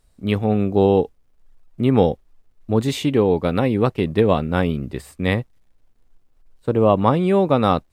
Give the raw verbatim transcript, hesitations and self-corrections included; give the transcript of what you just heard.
日本語にも文字資料がないわけではないんですね。それは万葉仮名